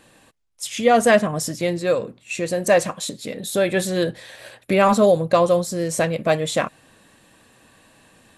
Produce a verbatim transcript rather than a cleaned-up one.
需要在场的时间只有学生在场时间，所以就是比方说我们高中是三点半就下